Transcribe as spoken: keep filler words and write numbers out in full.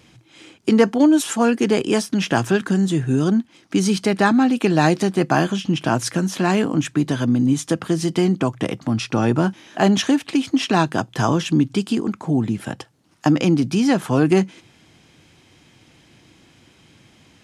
In der Bonusfolge der ersten Staffel können Sie hören, wie sich der damalige Leiter der Bayerischen Staatskanzlei und spätere Ministerpräsident Doktor Edmund Stoiber einen schriftlichen Schlagabtausch mit Dicky und Co. liefert. Am Ende dieser Folge